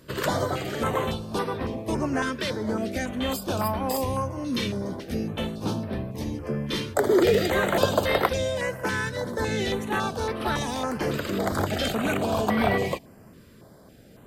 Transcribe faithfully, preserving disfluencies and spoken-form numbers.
Welcome now, baby, you're casting your spell on me. Finding things like a clown. I just look on me.